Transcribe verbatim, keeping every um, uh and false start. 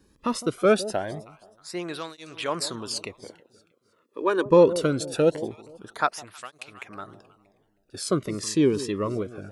Passed the first time, seeing as only young Johnson was skipper. But when a boat turns turtle, with Captain Frank in command, there's something seriously wrong with her.